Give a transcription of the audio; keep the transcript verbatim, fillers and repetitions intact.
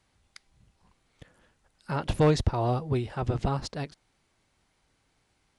At VoicePower we have a vast ex